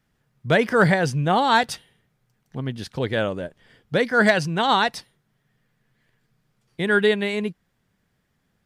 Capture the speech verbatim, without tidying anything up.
Baker has not, let me just click out of that. Baker has not entered into any